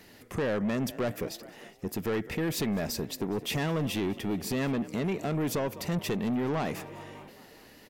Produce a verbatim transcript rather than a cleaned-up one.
Prayer, Men's Breakfast. It's a very piercing message that will challenge you to examine any unresolved tension in your life.